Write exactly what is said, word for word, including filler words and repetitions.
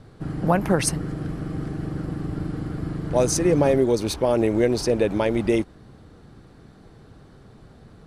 One person. While the city of Miami was responding, we understand that Miami-Dade